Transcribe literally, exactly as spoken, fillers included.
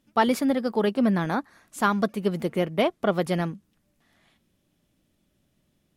പലിശ നിരക്ക് കുറയ്ക്കുമെന്നാണ് സാമ്പത്തിക വിദഗ്ധരുടെ പ്രവചനം.